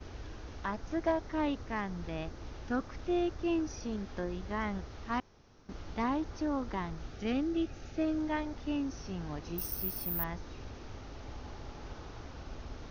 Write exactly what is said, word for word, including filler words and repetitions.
厚賀会館で特定健診と胃がん、肺がん、大腸がん、前立腺がん検診を実施します。